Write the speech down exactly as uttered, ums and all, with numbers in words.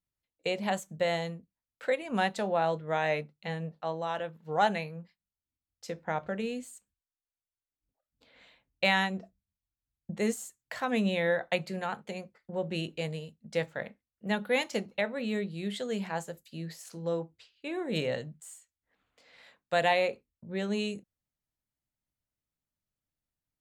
It has been pretty much a wild ride and a lot of running to properties. And this coming year, I do not think will be any different. Now, granted, every year usually has a few slow periods, but I really